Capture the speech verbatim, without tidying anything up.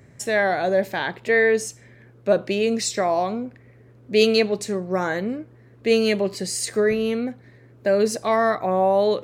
There are other factors, but being strong, being able to run, being able to scream, those are all